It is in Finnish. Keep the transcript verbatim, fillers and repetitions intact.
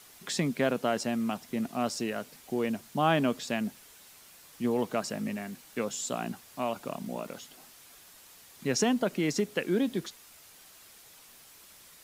yksinkertaisemmatkin asiat kuin mainoksen julkaiseminen jossain alkaa muodostua. Ja sen takia sitten yritykset